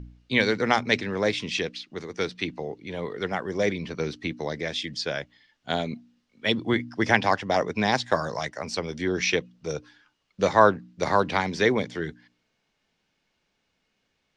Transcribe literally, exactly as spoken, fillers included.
you know, they're, they're not making relationships with, with those people, you know, they're not relating to those people, I guess you'd say. Um, maybe we, we kind of talked about it with NASCAR, like on some of the viewership, the, the hard, the hard times they went through.